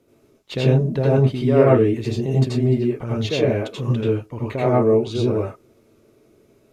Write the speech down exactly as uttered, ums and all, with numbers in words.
Chen-Dan Chiari is an intermediate panchayat under Bokaro Zilla.